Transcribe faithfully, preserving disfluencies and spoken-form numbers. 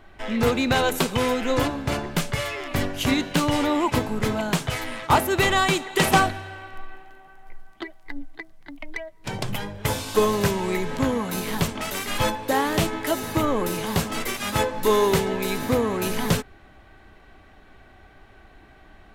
乗り回すほど人の心は遊べないってさ。ボーイボーイは誰かボーイはボーイボーイは